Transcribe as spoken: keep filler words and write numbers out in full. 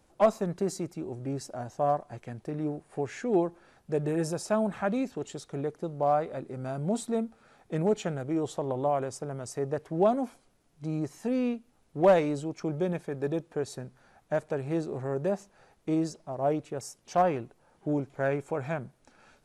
authenticity of these athar, I can tell you for sure that there is a sound hadith which is collected by Al-Imam Muslim, in which An-Nabi sallallahu alayhi wa sallam said that one of the three ways which will benefit the dead person after his or her death is a righteous child who will pray for him.